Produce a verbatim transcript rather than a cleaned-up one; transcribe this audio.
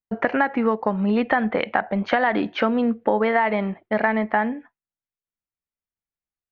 alternatiboko militante eta pentsalari Txomin Povedaren erranetan,